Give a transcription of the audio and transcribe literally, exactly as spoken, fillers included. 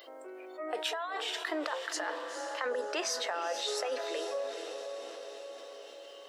A charged conductor can be discharged safely.